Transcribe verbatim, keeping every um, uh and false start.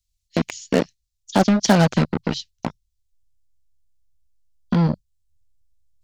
X. 자동차가 돼보고 싶어. 응.